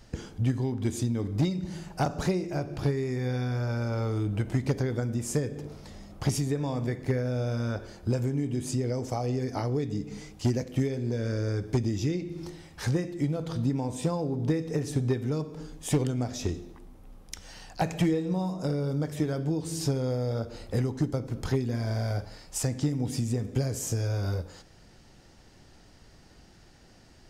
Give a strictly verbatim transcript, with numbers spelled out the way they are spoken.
du groupe de Sinocdine. Après, après euh, depuis quatre-vingt-dix-sept, précisément avec euh, la venue de Sir Raouf Awedi, qui est l'actuel euh, P D G, une autre dimension où elle se développe sur le marché. Actuellement, euh, Maxwell à Bourse, euh, elle occupe à peu près la cinquième ou sixième place euh,